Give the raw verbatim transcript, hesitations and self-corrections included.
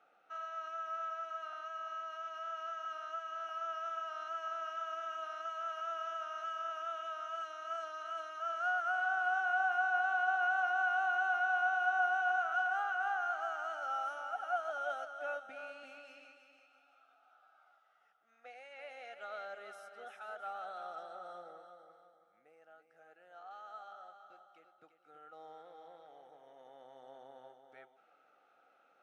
टुकड़ों पे